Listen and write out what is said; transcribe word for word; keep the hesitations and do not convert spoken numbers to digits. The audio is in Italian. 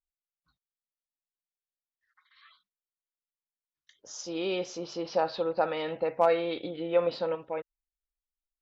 Sì, sì, sì, sì, assolutamente. Poi io mi sono un po'